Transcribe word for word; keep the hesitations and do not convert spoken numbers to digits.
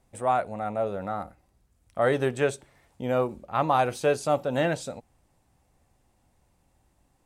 right when I know they're not. Or either just, you know, I might have said something innocent.